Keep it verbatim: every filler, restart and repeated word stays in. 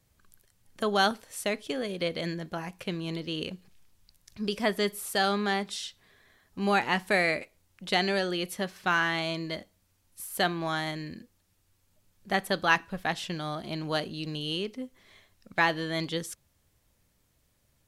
the wealth circulated in the Black community, because it's so much more effort generally to find someone that's a Black professional in what you need, rather than just